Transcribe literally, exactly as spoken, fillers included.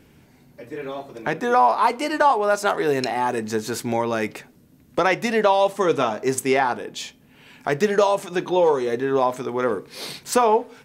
I did it all for the... I did it all. I did it all. Well, that's not really an adage. That's just more like... But I did it all for the is the adage. I did it all for the glory. I did it all for the whatever. So